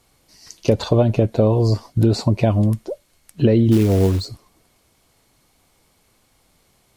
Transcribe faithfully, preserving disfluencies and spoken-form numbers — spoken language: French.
quatre-vingt-quatorze, deux cent quarante L'Haÿ-les-Roses